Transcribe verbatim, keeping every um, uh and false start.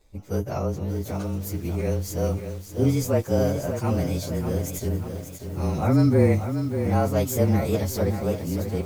We put I was one of the drum superheroes, so it was just like a, a combination of those two. Um, I remember when I was like seven or eight, I started collecting newspapers.